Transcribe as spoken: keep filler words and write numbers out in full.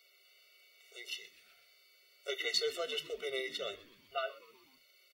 Thank you. Okay, so if I just pop in any time? No.